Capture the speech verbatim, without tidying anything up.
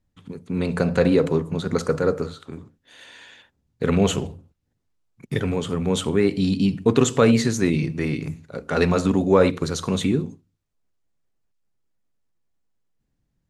Me, me encantaría poder conocer las cataratas. Hermoso, hermoso, hermoso. Ve, y, y otros países de, de, además de Uruguay, pues has conocido.